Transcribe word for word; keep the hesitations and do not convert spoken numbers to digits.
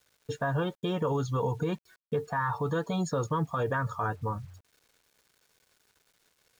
کشورهای غیر عضو اوپک به تعهدات این سازمان پایبند خواهد ماند.